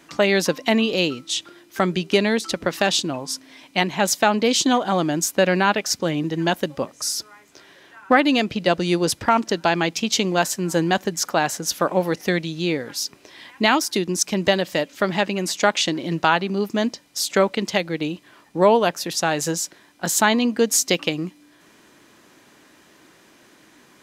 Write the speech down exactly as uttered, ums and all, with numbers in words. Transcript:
players of any age, from beginners to professionals, and has foundational elements that are not explained in method books. Writing M P W was prompted by my teaching lessons and methods classes for over thirty years. Now students can benefit from having instruction in body movement, stroke integrity, roll exercises, assigning good sticking,